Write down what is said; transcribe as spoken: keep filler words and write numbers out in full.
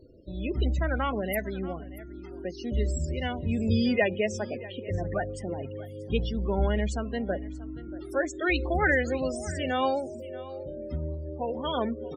You can turn it on whenever you want. But you just, you know, you need, I guess, like a kick in the butt to, like, get you going or something. But first three quarters, it was, you know, ho-hum.